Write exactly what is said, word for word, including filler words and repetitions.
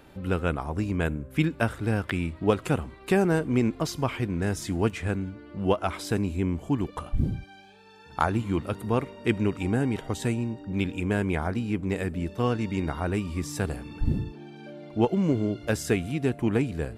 مبلغا عظيما في الأخلاق والكرم. كان من أصبح الناس وجها وأحسنهم خلقا. علي الأكبر ابن الإمام الحسين بن الإمام علي بن أبي طالب عليه السلام، وأمه السيدة ليلى